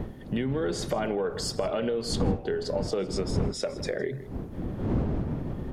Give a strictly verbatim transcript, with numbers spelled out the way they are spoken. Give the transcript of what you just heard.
Numerous fine works by unknown sculptors also exist in the cemetery.